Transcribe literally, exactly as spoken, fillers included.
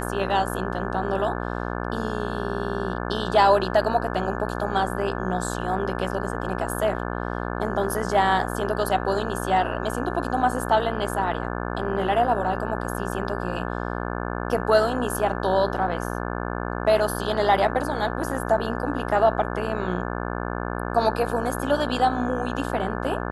ciegas intentándolo. Y, y ya ahorita como que tengo un poquito más de noción de qué es lo que se tiene que hacer. Entonces ya siento que, o sea, puedo iniciar, me siento un poquito más estable en esa área. En el área laboral como que sí siento que, que puedo iniciar todo otra vez. Pero sí, en el área personal pues está bien complicado. Aparte, como que fue un estilo de vida muy diferente